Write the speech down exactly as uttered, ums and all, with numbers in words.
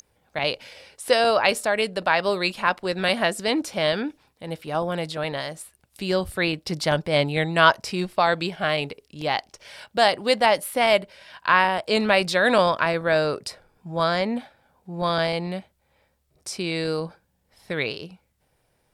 right? So I started the Bible recap with my husband, Tim. And if y'all want to join us, feel free to jump in. You're not too far behind yet. But with that said, uh, in my journal, I wrote one, one, two, three.